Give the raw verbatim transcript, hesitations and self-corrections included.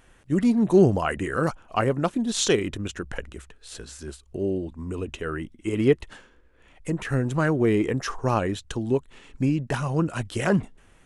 "You needn't go, my dear. I have nothing to say to Mister Pedgift," says this old military idiot, and turns my way and tries to look me down again.